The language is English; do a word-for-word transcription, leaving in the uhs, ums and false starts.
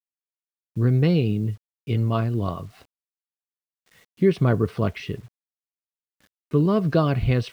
Remain in my love. Here's my reflection. The love God has